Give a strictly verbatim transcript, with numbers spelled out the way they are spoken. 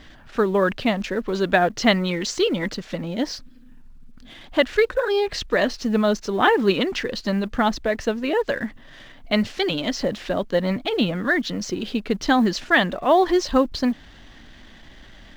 for Lord Cantrip was about ten years senior to Phineas, had frequently expressed the most lively interest in the prospects of the other, and Phineas had felt that in any emergency he could tell his friend all his hopes and